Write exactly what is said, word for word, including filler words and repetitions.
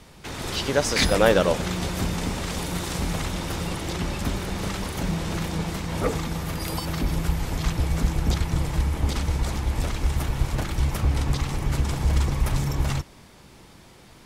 引き出すしかないだろう。